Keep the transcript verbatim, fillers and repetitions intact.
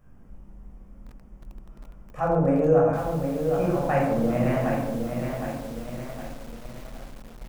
ถ้ามึงไม่เลือกถ้ามึงไม่เลือกที่เขาไปถึงแน่แน่ไปถึงแน่แน่ไป